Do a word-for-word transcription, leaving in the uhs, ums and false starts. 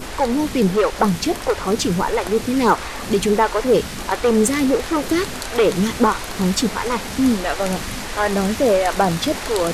cùng nhau tìm hiểu bản chất của thói trì hoãn là như thế nào để chúng ta có thể à, tìm ra những phương pháp để loại bỏ thói trì hoãn này. Ừ, dạ vâng ạ. À, nói về bản chất của